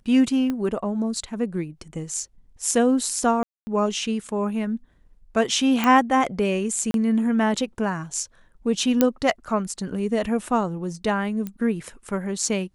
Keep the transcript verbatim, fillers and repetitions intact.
Beauty would almost have agreed to this, so sorry was she for him, but she had that day seen in her magic glass, which she looked at constantly, that her father was dying of grief for her sake,